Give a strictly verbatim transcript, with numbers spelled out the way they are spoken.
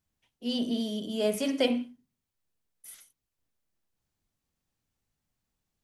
y, y, y decirte,